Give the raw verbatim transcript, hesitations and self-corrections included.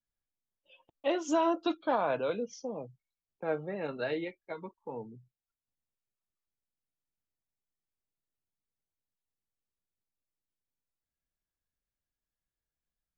Exato, cara, olha só. Tá vendo? Aí acaba como?